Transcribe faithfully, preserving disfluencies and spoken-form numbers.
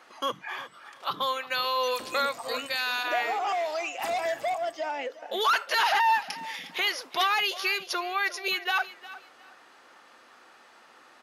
Oh no, purple guy! No, wait, I apologize! What the heck? His body came towards me and knocked